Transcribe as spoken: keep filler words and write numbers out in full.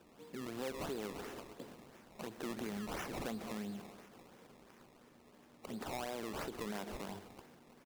in the virtue of obedience is something entirely supernatural.